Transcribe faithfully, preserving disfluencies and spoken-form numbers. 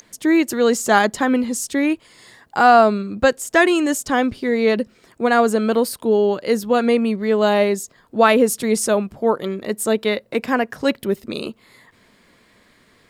It's a really sad time in history. Um, but studying this time period when I was in middle school is what made me realize why history is so important. It's like it, it kind of clicked with me.